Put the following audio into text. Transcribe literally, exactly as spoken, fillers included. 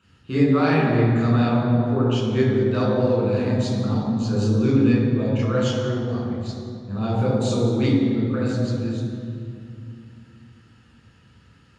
He invited me to come out on the porch and get the double over the Hansen Mountains as illuminated by terrestrial bodies, and I felt so weak in the presence of his